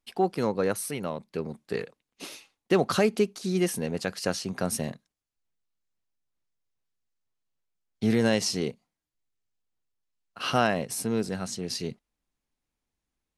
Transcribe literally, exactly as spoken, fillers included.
飛行機の方が安いなって思って。でも快適ですね、めちゃくちゃ新幹線。揺れないし、はい、スムーズに走るし。